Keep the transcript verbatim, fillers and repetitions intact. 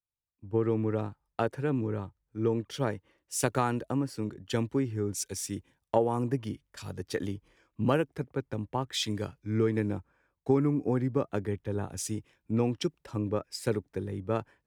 ꯕꯣꯔꯣꯃꯨꯔꯥ, ꯑꯊꯔꯥꯃꯨꯔꯥ, ꯂꯣꯡꯊ꯭ꯔꯥꯏ, ꯁꯈꯥꯟ ꯑꯃꯁꯨꯡ ꯖꯝꯄꯨꯏ ꯍꯤꯜꯁ ꯑꯁꯤ ꯑꯋꯥꯡꯗꯒꯤ ꯈꯥꯗ ꯆꯠꯂꯤ꯫ ꯃꯔꯛ ꯊꯠꯄ ꯇꯝꯄꯥꯛꯁꯤꯡꯒ ꯂꯣꯏꯅꯅ ꯀꯣꯅꯨꯡ ꯑꯣꯏꯔꯤꯕ ꯑꯒꯔꯇꯂꯥ ꯑꯁꯤ ꯅꯣꯡꯆꯨꯞ ꯊꯪꯕ ꯁꯔꯨꯛꯇ ꯂꯩꯕ